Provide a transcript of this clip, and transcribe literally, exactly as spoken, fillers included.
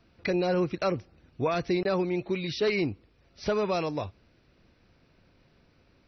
مكنا له في الأرض وآتيناه من كل شيء سببا الله